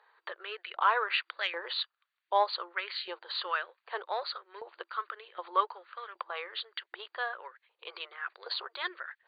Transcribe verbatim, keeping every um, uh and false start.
that made the Irish players, also racy of the soil, can also move the company of local photo players in Topeka or Indianapolis or Denver.